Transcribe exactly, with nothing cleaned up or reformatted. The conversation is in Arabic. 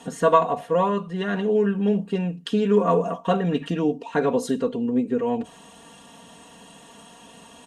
سبع أفراد يعني قول ممكن كيلو أو أقل من الكيلو بحاجة بسيطة، ثمانمائة جرام.